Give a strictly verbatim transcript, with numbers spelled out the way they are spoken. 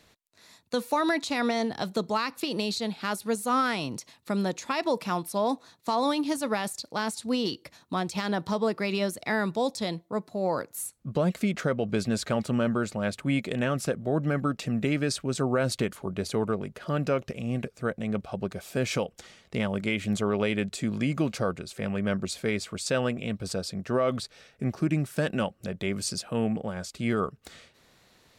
The former chairman of the Blackfeet Nation has resigned from the Tribal Council following his arrest last week, Montana Public Radio's Aaron Bolton reports. Blackfeet Tribal Business Council members last week announced that board member Tim Davis was arrested for disorderly conduct and threatening a public official. The allegations are related to legal charges family members face for selling and possessing drugs, including fentanyl, at Davis's home last year.